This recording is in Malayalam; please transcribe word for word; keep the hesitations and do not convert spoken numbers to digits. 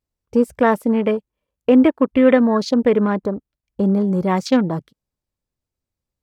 പ്രാക്ടീസ് ക്ലാസ്സിനിടെ എന്റെ കുട്ടിയുടെ മോശം പെരുമാറ്റം എന്നിൽ നിരാശയുണ്ടാക്കി.